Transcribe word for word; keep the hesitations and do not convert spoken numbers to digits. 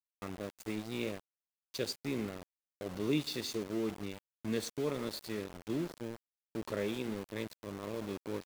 це є частина обличчя сьогодні нескореності духу України, українського народу і